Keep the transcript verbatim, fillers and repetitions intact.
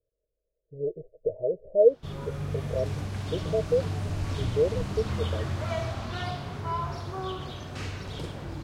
Hier ist der Haushalt des Programms Flughafen und Bürgerschutz.